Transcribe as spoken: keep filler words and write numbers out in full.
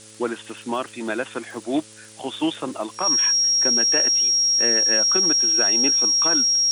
والاستثمار في ملف الحبوب خصوصا القمح، كما تأتي قمة الزعيمين في القلب